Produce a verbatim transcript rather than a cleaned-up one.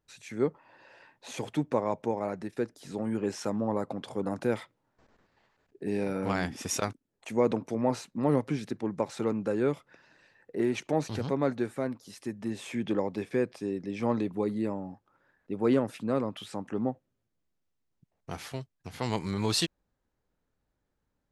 si tu veux. Surtout par rapport à la défaite qu'ils ont eue récemment là contre l'Inter. Et euh, Ouais, c'est ça. tu vois, donc pour moi, c- moi en plus j'étais pour le Barcelone d'ailleurs. Et je pense qu'il y a Mhm. pas mal de fans qui étaient déçus de leur défaite et les gens les voyaient en, les voyaient en finale, hein, tout simplement. À fond. À fond. Moi moi aussi,